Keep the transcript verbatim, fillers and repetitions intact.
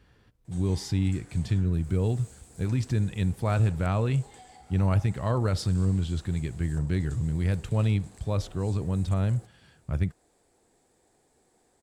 we'll see it continually build, at least in, in Flathead Valley. You know, I think our wrestling room is just going to get bigger and bigger. I mean, we had twenty plus girls at one time. I think